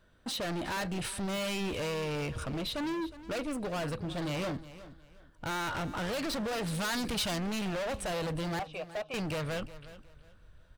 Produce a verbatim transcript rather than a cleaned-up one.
שאני עד לפני אה, חמש שנים לא הייתי סגורה על זה כמו שאני היום. הרגע שבו הבנתי שאני לא רוצה ילדים, היה שיצאתי עם גבר,